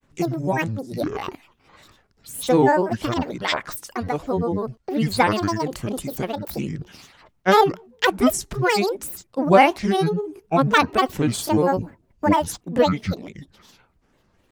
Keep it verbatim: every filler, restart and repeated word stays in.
in one year. So we're kind of relaxed on the whole resigning in twenty seventeen. And at this point, working on that breakfast show was breaking me.